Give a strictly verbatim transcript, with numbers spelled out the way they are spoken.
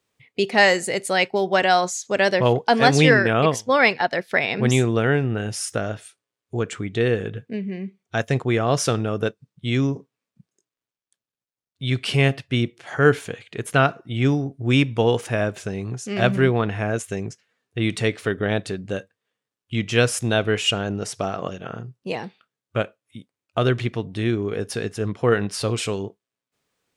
because it's like, well, what else? What other, well, unless you're exploring other frames. When you learn this stuff, which we did, mm-hmm. I think we also know that you, you can't be perfect. It's not you, we both have things. Mm-hmm. Everyone has things that you take for granted that you just never shine the spotlight on. Yeah. But other people do. It's, it's important social